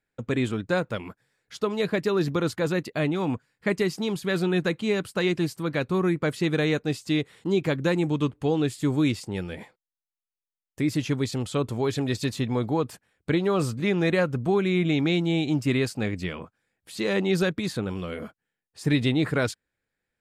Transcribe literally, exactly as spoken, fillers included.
По результатам, что мне хотелось бы рассказать о нем, хотя с ним связаны такие обстоятельства, которые, по всей вероятности, никогда не будут полностью выяснены. тысяча восемьсот восемьдесят седьмой год принес длинный ряд более или менее интересных дел. Все они записаны мною. Среди них раз